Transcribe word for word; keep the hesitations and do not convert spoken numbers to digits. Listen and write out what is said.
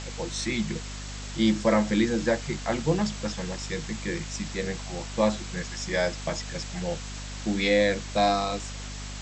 de bolsillo y fueran felices, ya que algunas personas sienten que si tienen como todas sus necesidades básicas como cubiertas,